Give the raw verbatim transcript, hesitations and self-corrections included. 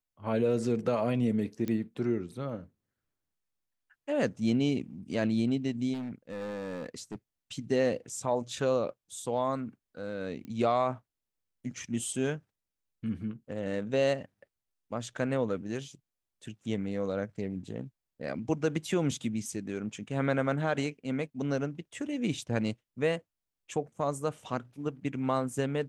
Halihazırda aynı yemekleri yiyip duruyoruz değil mi? Evet, yeni yani yeni dediğim e, işte pide, salça, soğan, e, yağ üçlüsü Hı hı. e, ve başka ne olabilir? Türk yemeği olarak diyebileceğim. Yani burada bitiyormuş gibi hissediyorum. Çünkü hemen hemen her ye- yemek bunların bir türevi işte hani ve çok fazla farklı bir malzeme